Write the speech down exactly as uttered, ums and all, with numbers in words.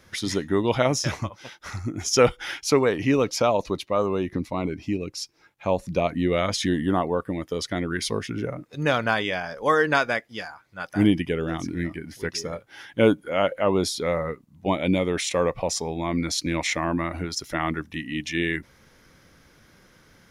resources that Google has. so, so wait, Helix Health, which by the way, you can find at helix health dot U S. You're, you're not working with those kind of resources yet? No, not yet. Or not that. Yeah, not that. We need to get around. We need to get, fix that. You know, I, I was uh, one, another Startup Hustle alumnus, Neil Sharma, who's the founder of D E G.